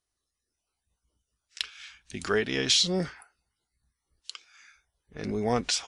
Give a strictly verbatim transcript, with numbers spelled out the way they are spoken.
the gradation, and we want